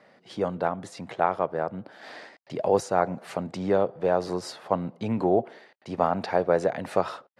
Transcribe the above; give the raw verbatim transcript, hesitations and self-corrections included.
hier und da ein bisschen klarer werden. Die Aussagen von dir versus von Ingo, die waren teilweise einfach